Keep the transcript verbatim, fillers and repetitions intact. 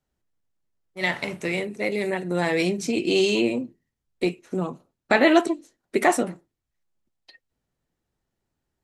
Mira, estoy entre Leonardo da Vinci y... Pic- no, ¿cuál es el otro? Picasso.